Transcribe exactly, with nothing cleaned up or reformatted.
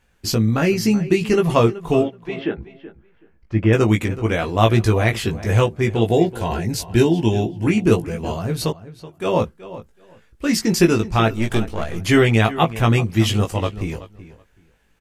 this amazing beacon of hope called Vision. Together we can put our love into action to help people of all kinds build or rebuild their lives on God. Please consider the part you can play during our upcoming Vision-a-thon appeal.